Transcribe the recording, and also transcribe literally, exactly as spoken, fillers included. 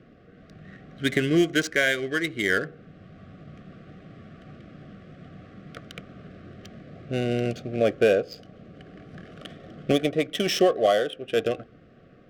we can move this guy over to here. Mm, something like this. And we can take two short wires, which I don't